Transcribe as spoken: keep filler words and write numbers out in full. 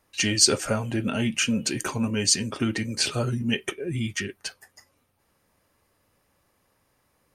Languages are found in ancient economies including Ptolemaic Egypt.